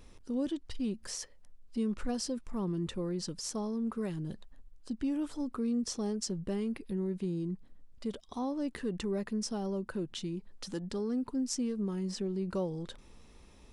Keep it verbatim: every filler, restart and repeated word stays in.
The wooded peaks, the impressive promontories of solemn granite, the beautiful green slants of bank and ravine did all they could to reconcile Okochee to the delinquency of miserly gold.